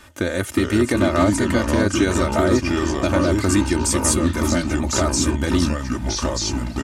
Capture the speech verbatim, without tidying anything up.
Der F D P-Generalsekretär Djerzaray nach einer Präsidiumssitzung der Freien Demokraten in Berlin.